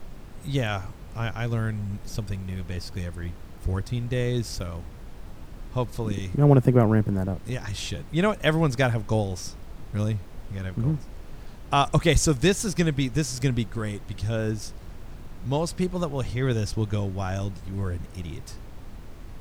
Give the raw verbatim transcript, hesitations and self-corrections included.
yeah, I, I learn something new basically every fourteen days, so hopefully... You don't want to think about ramping that up. Yeah, I should. You know what? Everyone's got to have goals. Really? You got to have mm-hmm. goals. Uh, okay, so this is going to be this is going to be great because most people that will hear this will go, Wild, you are an idiot.